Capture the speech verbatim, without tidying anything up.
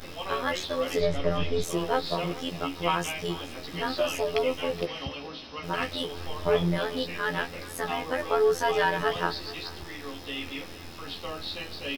Аж този ресторан призива повече बकवास थी, न तो सर्वरों को बाकी और न ही खाना समय पर परोसा जा रहा था।